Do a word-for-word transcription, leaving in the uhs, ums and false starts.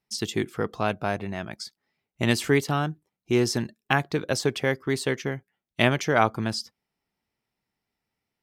Institute for Applied Biodynamics. In his free time, he is an active esoteric researcher, amateur alchemist,